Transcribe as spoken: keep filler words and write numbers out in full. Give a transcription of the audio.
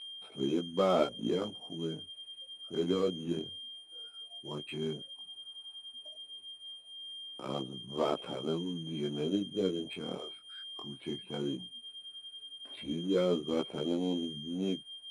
خیلی بد یه هم خوبه خیلی عالیه. ما که از وطنمون دیگه نمیگذاریم که از کوچکترین چیزی از وطنمون